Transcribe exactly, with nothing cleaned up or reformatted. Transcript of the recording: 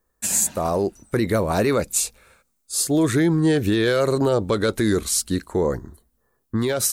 стал приговаривать: «Служи мне верно, богатырский конь, не